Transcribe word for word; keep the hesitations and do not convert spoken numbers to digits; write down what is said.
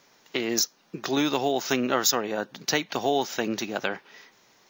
is glue the whole thing, or sorry, uh, tape the whole thing together